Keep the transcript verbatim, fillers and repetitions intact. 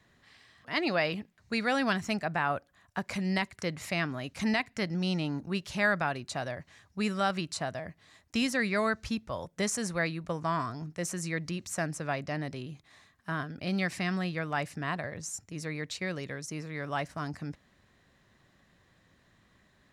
Anyway, we really want to think about a connected family. Connected meaning we care about each other. We love each other. These are your people. This is where you belong. This is your deep sense of identity. Um, in your family, your life matters. These are your cheerleaders. These are your lifelong companions.